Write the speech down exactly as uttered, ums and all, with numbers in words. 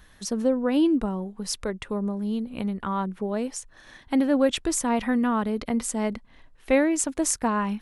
"Of the rainbow," whispered Tourmaline in an odd voice, and the witch beside her nodded and said, "Fairies of the sky."